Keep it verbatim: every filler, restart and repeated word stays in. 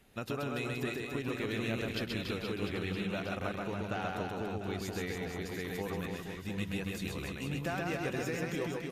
Naturalmente quello che veniva percepito è quello che veniva raccontato con queste, queste forme di mediazione. In Italia, per esempio,